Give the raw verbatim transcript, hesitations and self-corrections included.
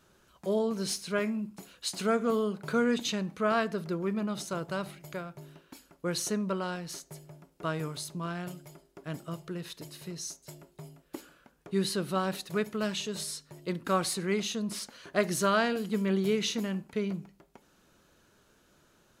All the strength, struggle, courage and pride of the women of South Africa were symbolized by your smile and uplifted fist. You survived whiplashes, incarcerations, exile, humiliation and pain.